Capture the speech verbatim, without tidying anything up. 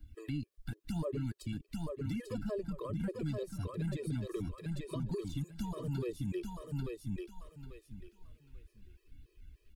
వచ్చి దీర్ఘకాలిక కాంట్రాక్ట్ మీద సాధన చేసినప్పుడు మాకు ఎంతో ఆనందం వేసింది.